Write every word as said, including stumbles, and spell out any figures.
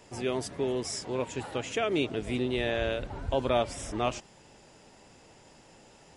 W związku z uroczystościami w Wilnie obraz nasz